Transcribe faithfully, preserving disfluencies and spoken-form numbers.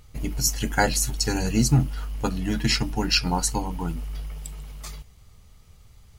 И подстрекательство к терроризму подльют еще больше масла в огонь.